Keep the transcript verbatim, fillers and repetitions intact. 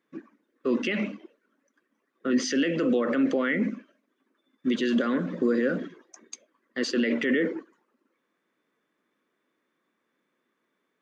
Okay, I will select the bottom point which is down over here. I selected it.